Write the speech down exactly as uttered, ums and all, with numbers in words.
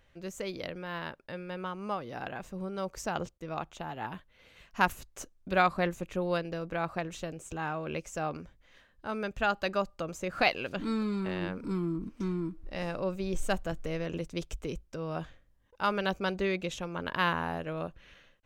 Du säger med, med mamma att göra, för hon har också alltid varit så här, haft bra självförtroende och bra självkänsla och liksom ja, men prata gott om sig själv mm, eh, mm, mm. Eh, och visat att det är väldigt viktigt och ja, men att man duger som man är och